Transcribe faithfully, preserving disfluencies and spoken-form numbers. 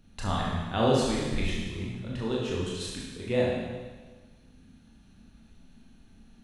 Time. Alice waited patiently until it chose to speak again.